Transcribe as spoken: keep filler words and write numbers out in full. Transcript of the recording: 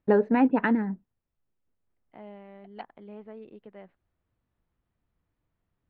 لو سمعتي عنها. آه لا، اللي هي زي ايه كده؟